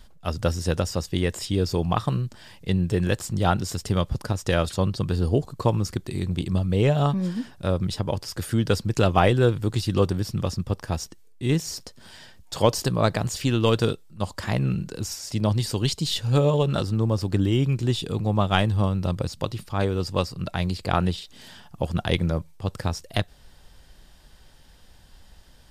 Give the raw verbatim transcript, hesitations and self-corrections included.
Also das ist ja das, was wir jetzt hier so machen. In den letzten Jahren ist das Thema Podcast ja schon so ein bisschen hochgekommen. Es gibt irgendwie immer mehr. Mhm. Ähm, ich habe auch das Gefühl, dass mittlerweile wirklich die Leute wissen, was ein Podcast ist. Trotzdem aber ganz viele Leute noch keinen, sie noch nicht so richtig hören, also nur mal so gelegentlich irgendwo mal reinhören, dann bei Spotify oder sowas und eigentlich gar nicht auch eine eigene Podcast-App